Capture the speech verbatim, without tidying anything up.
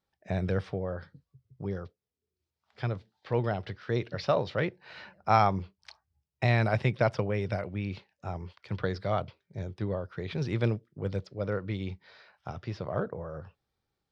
and therefore we're kind of programmed to create ourselves, right? Um, and I think that's a way that we um, can praise God and through our creations, even with it, whether it be a piece of art or